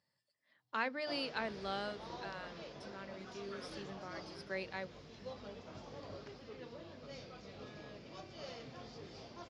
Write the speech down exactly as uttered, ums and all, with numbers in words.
I really I love, um, "To Not Redo," Stephen Barnes is great, I